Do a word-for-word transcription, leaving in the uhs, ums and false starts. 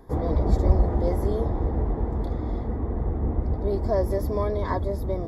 It's been extremely busy because this morning I've just been